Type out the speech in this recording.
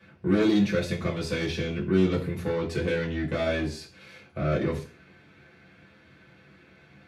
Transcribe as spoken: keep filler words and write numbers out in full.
Really interesting conversation. Really looking forward to hearing you guys, uh, your